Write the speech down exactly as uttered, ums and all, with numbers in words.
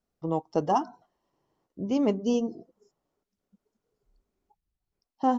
bu noktada. Değil mi? Din. Heh,